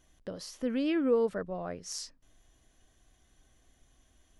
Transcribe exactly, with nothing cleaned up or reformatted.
Those three Rover boys.